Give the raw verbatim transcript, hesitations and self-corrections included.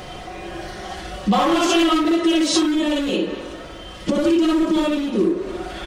বাবা সাহেব আম্বেদকরের সামনে দাঁড়িয়ে প্রতিজ্ঞাবদ্ধ